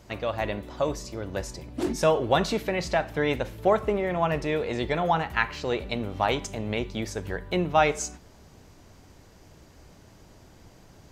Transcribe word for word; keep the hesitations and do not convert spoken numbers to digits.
and go ahead and post your listing. So once you finish step three, the fourth thing you're gonna wanna do is you're gonna wanna actually invite and make use of your invites.